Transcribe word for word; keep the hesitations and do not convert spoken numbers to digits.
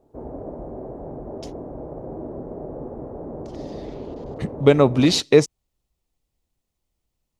Bueno, Bleach es